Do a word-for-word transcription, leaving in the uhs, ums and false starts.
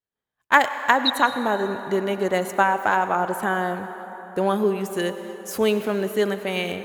I I be talking about the the nigga that's five five all the time, the one who used to swing from the ceiling fan.